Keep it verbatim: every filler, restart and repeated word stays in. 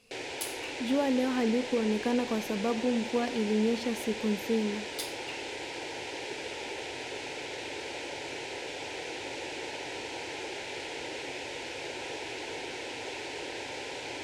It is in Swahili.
Jua leo halikuonekana kwa sababu mvua ilinyesha siku nzima.